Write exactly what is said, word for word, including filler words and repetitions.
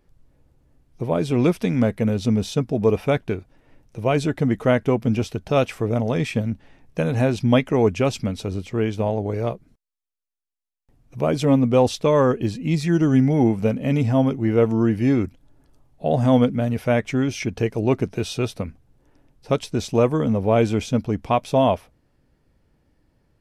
The visor lifting mechanism is simple but effective. The visor can be cracked open just a touch for ventilation, then it has micro adjustments as it's raised all the way up. The visor on the Bell Star is easier to remove than any helmet we've ever reviewed. All helmet manufacturers should take a look at this system. Touch this lever and the visor simply pops off.